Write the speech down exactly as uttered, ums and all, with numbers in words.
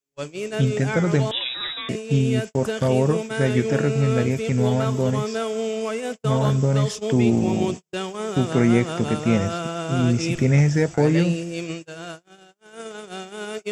Inténtalo de y por favor, o sea, yo te recomendaría que no abandones, no abandones tu, tu proyecto que tienes. Y si tienes ese apoyo,